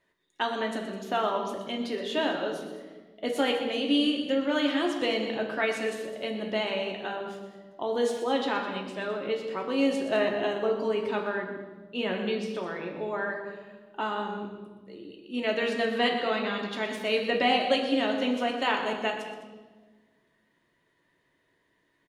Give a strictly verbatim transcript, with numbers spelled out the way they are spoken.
elements of themselves into the shows, it's like maybe there really has been a crisis in the Bay of all this sludge happening. So it probably is a, a locally covered, you know, news story, or, um, you know, there's an event going on to try to save the Bay, like, you know, things like that. Like that's